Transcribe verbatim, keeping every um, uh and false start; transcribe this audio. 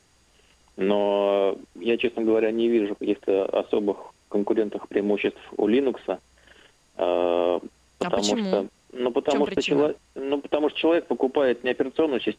Но я, честно говоря, не вижу каких-то особых конкурентных преимуществ у Linux. Потому а почему? Что, ну, потому что человек, ну, потому что человек покупает не операционную систему,